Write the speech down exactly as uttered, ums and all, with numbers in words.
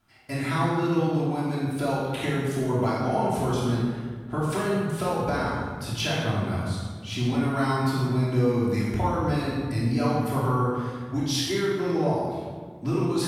and how little the women felt cared for by law enforcement, her friend felt bound to check on Nelson. She went around to the window of the apartment and yelled for her, which scared Little off. Little was